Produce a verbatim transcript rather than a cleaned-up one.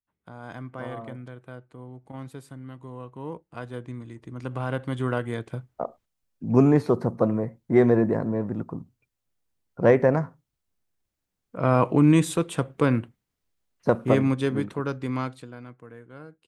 Empire के हाँ अंदर था, तो वो कौन से सन में गोवा को आज़ादी मिली थी, मतलब भारत में जोड़ा गया था? उन्नीस सौ छप्पन में, ये मेरे ध्यान में है बिल्कुल। राइट है ना? उन्नीस सौ छप्पन। ये छप्पन मुझे भी बिल्कुल। थोड़ा दिमाग चलाना पड़ेगा।